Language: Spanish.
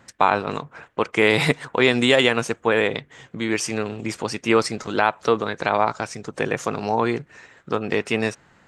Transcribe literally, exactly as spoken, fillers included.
respaldo, ¿no? Porque hoy en día ya no se puede vivir sin un dispositivo, sin tu laptop, donde trabajas, sin tu teléfono móvil, donde tienes